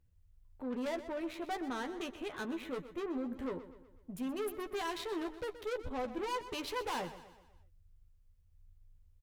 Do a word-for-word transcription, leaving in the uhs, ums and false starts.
Courier পরিষেবার মান দেখে আমি সত্যি মুগ্ধ। জিনিস দিতে আসা লোকটা কি ভদ্র আর পেশাদার!